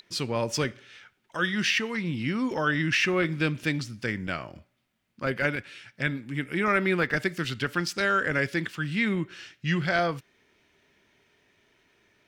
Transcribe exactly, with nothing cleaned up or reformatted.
So, well, it's like, are you showing you, or are you showing them things that they know? Like, I, and you know, you know what I mean? Like, I think there's a difference there. And I think for you, you have,